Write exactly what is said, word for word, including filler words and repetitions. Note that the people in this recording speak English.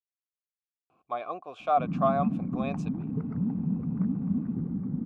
My uncle shot a triumphant glance at me.